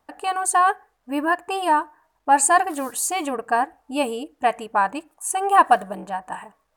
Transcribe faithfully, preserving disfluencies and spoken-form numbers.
के अनुसार विभक्ति या उपसर्ग जुड़ से जुड़कर यही प्रातिपदिक संज्ञा पद बन जाता है।